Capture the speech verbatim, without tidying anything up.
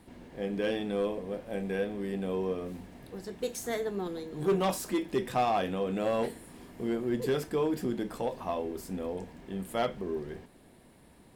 And then, you know, and then we, you know... Um, it was a big ceremony. We would not skip the car, you know, no. we, we just go to the courthouse, you know, in February.